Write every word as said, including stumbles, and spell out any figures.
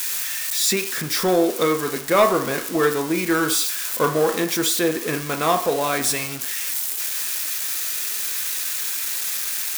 seek control over the government, where the leaders are more interested in monopolizing